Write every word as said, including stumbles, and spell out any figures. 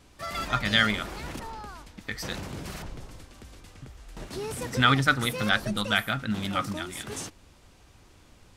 Okay, there we go. We fixed it. So now we just have to wait for that to build back up, and then we knock them down again.